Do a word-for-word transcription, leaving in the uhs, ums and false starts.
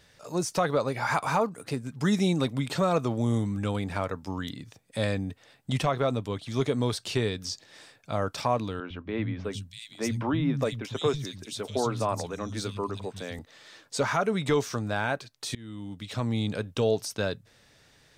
let's talk about like how, how, okay, breathing, like we come out of the womb knowing how to breathe. And you talk about in the book, you look at most kids or toddlers or babies, like they breathe like they're supposed to. It's a horizontal. They don't do the vertical thing. So how do we go from that to becoming adults that